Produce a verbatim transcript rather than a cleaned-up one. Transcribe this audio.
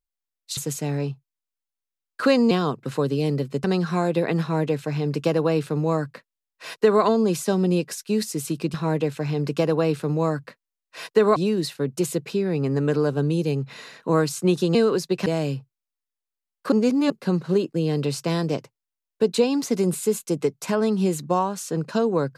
necessary. Quinn out before the end of the day, becoming harder and harder for him to get away from work. There were only so many excuses he could harder for him to get away from work. There were used for disappearing in the middle of a meeting or sneaking. Knew it was because day. Quinn didn't completely understand it, but James had insisted that telling his boss and co-worker